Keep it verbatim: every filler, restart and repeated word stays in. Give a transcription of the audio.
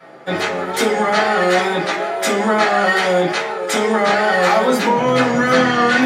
To run, to run, to run. I was born to run.